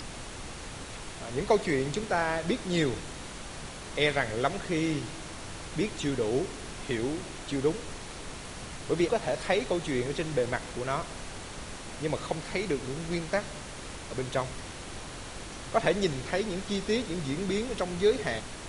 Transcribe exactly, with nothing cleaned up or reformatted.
À, những câu chuyện chúng ta biết nhiều, e rằng lắm khi biết chưa đủ, hiểu chưa đúng. Bởi vì có thể thấy câu chuyện ở trên bề mặt của nó, nhưng mà không thấy được những nguyên tắc ở bên trong. Có thể nhìn thấy những chi tiết, những diễn biến ở trong giới hạn,